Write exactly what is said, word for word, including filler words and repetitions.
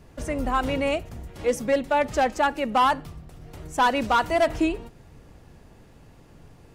सिंह धामी ने इस बिल पर चर्चा के बाद सारी बातें रखी।